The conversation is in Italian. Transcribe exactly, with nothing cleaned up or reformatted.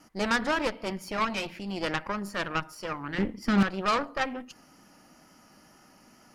Le maggiori attenzioni ai fini della conservazione sono rivolte agli uccelli.